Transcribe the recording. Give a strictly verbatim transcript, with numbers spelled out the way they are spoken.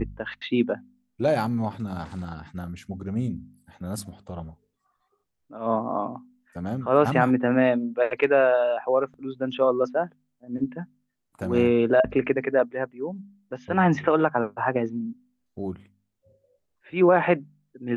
التخشيبة. لا يا عم، احنا احنا احنا مش مجرمين، احنا ناس محترمة. اه اه تمام خلاص يا اهم. عم، تمام بقى كده. حوار الفلوس ده ان شاء الله سهل، فاهم انت. تمام. والاكل كده كده قبلها بيوم. بس انا نسيت اوكي. اقول لك على حاجه يا زميلي. قول. في واحد من